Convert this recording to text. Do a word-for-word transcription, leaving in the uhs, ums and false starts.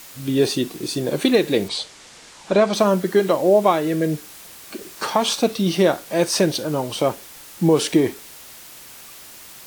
via sit, sine affiliate links. Og derfor så har han begyndt at overveje, jamen, koster de her AdSense annoncer måske